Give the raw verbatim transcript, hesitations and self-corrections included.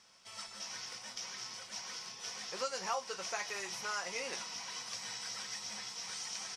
It doesn't help that the fact that it's not hitting him.